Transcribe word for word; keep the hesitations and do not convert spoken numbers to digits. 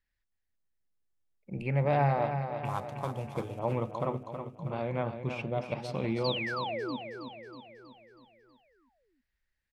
جينا بقى مع التقدم في العمر الكروي، بقينا نخش بقى في إحصائيات